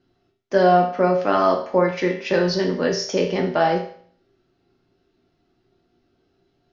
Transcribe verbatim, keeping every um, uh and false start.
The profile portrait chosen was taken by